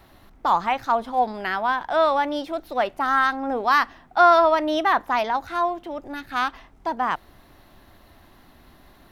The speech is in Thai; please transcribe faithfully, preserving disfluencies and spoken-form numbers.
ต่อให้เขาชมนะว่าเออวันนี้ชุดสวยจังหรือว่าเออวันนี้แบบใส่แล้วเข้าชุดนะคะแต่แบบ